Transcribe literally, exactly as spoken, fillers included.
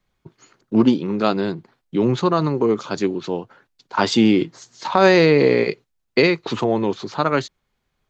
우리 인간은 용서라는 걸 가지고서 다시 사회의 구성원으로서 살아갈 수